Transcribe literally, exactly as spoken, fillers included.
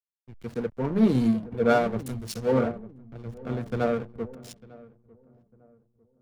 y que se le pone y le da bastante sabor a, a la, a la ensalada de frutas.